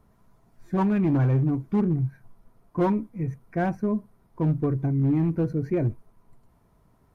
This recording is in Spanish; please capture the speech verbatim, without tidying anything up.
Son animales nocturnos, con escaso comportamiento social.